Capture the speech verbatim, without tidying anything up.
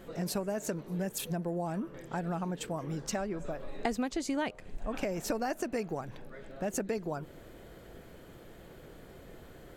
And so that's a, that's number one. I don't know how much you want me to tell you, but... As much as you like. Okay, so that's a big one. That's a big one.